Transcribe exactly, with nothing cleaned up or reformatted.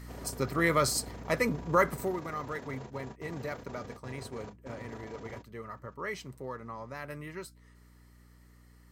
The three of us, I think right before we went on break, we went in depth about the Clint Eastwood uh, interview that we got to do in our preparation for it and all of that. And you just,